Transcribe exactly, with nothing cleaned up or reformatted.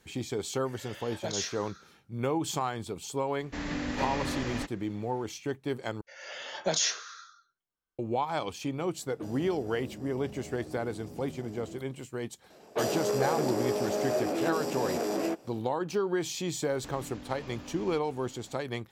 She says service inflation That's has shown no signs of slowing. Policy needs to be more restrictive and That's while she notes that real rates, real interest rates, that is inflation-adjusted interest rates, are just now moving into restrictive territory. The larger risk, she says, comes from tightening too little versus tightening